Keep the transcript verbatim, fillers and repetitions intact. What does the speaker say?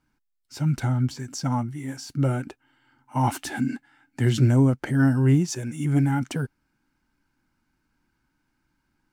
Sometimes it's obvious, but often there's no apparent reason even after